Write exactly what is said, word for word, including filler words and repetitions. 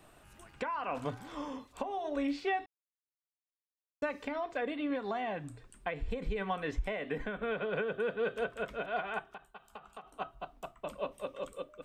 Got him! Holy shit! Does that count? I didn't even land. I hit him on his head.